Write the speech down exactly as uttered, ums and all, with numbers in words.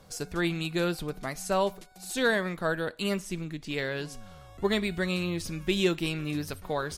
So Three Amigos with myself, Sir Aaron Carter, and Steven Gutierrez. We're going to be bringing you some video game news, of course,